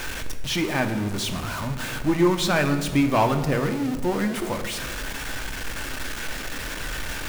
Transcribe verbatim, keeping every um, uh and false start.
She added with a smile, "Would your silence be voluntary or enforced?"